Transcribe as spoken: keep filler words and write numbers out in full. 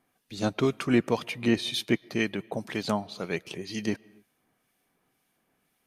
Bientôt tous les Portugais suspectés de complaisance avec les idées